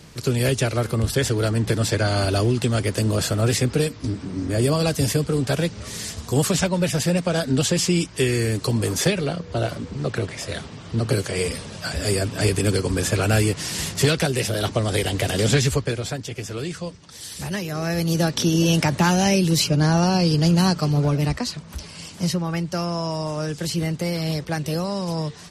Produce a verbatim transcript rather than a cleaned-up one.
Oportunidad de charlar con usted, seguramente no será la última que tengo ese honor, y siempre me ha llamado la atención preguntarle cómo fue esa conversación para, no sé si eh, convencerla, para, no creo que sea, no creo que haya, haya tenido que convencerla a nadie. Soy alcaldesa de Las Palmas de Gran Canaria, no sé si fue Pedro Sánchez que se lo dijo. Bueno, yo he venido aquí encantada, ilusionada, y no hay nada como volver a casa. En su momento el presidente planteó